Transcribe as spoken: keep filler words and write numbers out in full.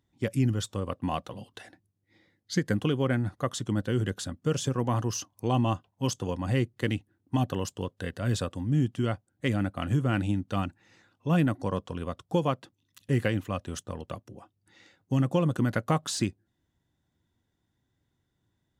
ja investoivat maatalouteen. Sitten tuli vuoden kaksikymmentäyhdeksän pörssiromahdus, lama, ostovoima heikkeni, maataloustuotteita ei saatu myytyä, ei ainakaan hyvään hintaan, lainakorot olivat kovat eikä inflaatiosta ollut apua. Vuonna tuhatyhdeksänsataakolmekymmentäkaksi